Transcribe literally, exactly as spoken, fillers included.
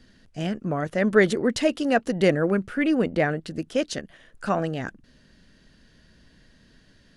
Aunt Martha and Bridget were taking up the dinner when Prudy went down into the kitchen, calling out,